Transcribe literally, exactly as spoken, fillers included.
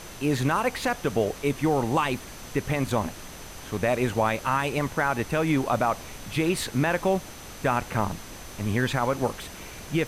is not acceptable if your life depends on it. So that is why I am proud to tell you about Jase Medical dot com. And here's how it works. You